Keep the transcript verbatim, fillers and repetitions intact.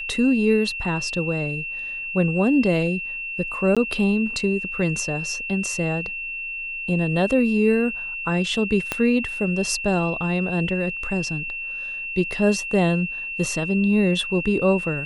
Two years passed away, when one day the crow came to the princess and said, "In another year I shall be freed from the spell I am under at present, because then the seven years will be over,